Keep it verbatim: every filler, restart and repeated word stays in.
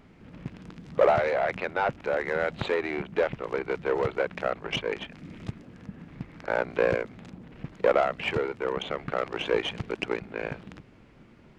But I, I cannot I cannot say to you definitely that there was that conversation. And uh, yet I'm sure that there was some conversation between uh,